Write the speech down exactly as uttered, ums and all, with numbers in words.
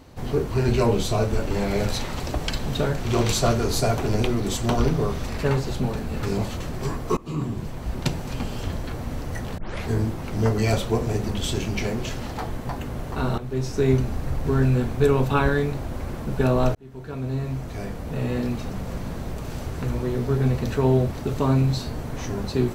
When did y'all decide that, may I ask? I'm sorry? Did y'all decide that this afternoon or this morning? Or? That was this morning, yes. Yeah. And may we ask what made the decision change? Uh, basically, we're in the middle of hiring. We've got a lot of people coming in. Okay. And you know, we, we're going to control the funds sure. to